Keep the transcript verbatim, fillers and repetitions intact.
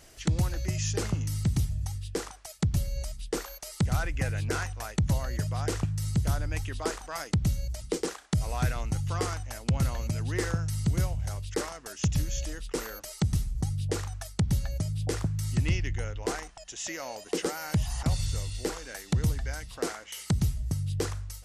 You want to be seen. Gotta get a nightlight for your bike. Gotta make your bike bright. A light on the front and one on the rear will help drivers to steer clear. You need a good light to see all the trash. Helps avoid a really bad crash.